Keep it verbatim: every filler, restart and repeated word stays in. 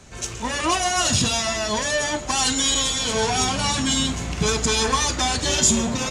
owó ẹ̀ṣẹ̀ ó pa ní ìwà ara mi tètè wá gba Jésù kó.